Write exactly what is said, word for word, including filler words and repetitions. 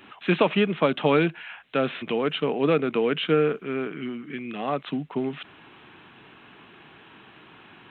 Es ist auf jeden Fall toll, dass ein Deutscher oder eine Deutsche äh, in naher Zukunft